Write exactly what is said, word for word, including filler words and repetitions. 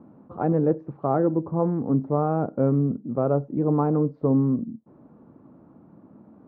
eine letzte Frage bekommen, und zwar ähm, war das Ihre Meinung zum